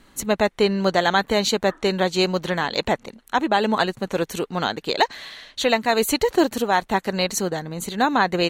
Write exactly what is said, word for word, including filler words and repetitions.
සිම පැත්තෙන් මුදල් අමාත්‍යාංශය පැත්තෙන් රජයේ මුද්‍රණාලය පැත්තෙන්. අපි බලමු අලුත්ම තොරතුරු මොනවද කියලා. ශ්‍රී ලංකාවේ සිට තොරතුරු වාර්තාකරණයට සූදානම්ෙන් සිටිනවා මාධ්‍යවේදී